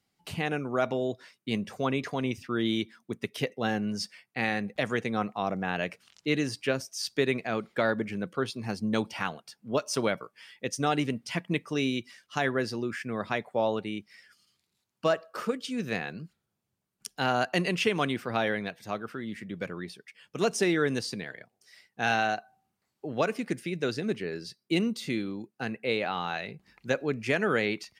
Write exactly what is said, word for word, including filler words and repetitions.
Canon Rebel in twenty twenty-three with the kit lens and everything on automatic. It is just spitting out garbage, and the person has no talent whatsoever. It's not even technically high resolution or high quality. But could you then, uh, and, and shame on you for hiring that photographer, you should do better research. But let's say you're in this scenario. Uh, what if you could feed those images into an A I that would generate